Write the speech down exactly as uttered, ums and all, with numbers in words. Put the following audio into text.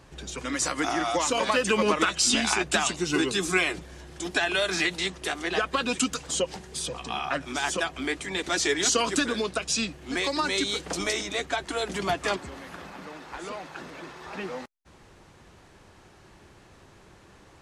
Non mais ça veut dire quoi? Sortez de mon taxi, c'est tout ce que je veux. Petit frère, tout à l'heure j'ai dit que tu avais la... Il n'y a pas de tout... Sortez. Ah, mais attends, Sort... mais tu n'es pas sérieux? Sortez de mon taxi. Mais, mais comment mais tu il, peux... Mais il est quatre heures du matin. Alors, allez.